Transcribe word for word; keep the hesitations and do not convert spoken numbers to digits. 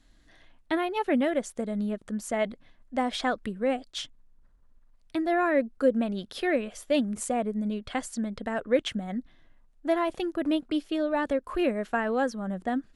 And I never noticed that any of them said, "Thou shalt be rich." And there are a good many curious things said in the New Testament about rich men that I think would make me feel rather queer if I was one of them.